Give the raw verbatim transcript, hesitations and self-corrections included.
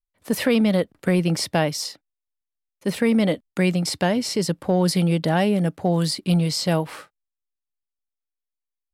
The three-minute breathing space. The three-minute breathing space is a pause in your day and a pause in yourself.